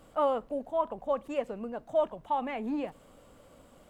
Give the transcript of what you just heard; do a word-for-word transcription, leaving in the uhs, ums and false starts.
เออกูโคตรของโคตรเหี้ยส่วนมึงอะโคตรของพ่อแม่เหี้ย